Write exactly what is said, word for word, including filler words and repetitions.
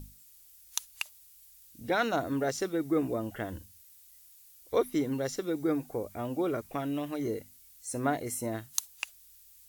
Ghana Mbrasebegwem wankran. Ofi Mbrasebegwem ko Angola kwan no ho ye sema esia.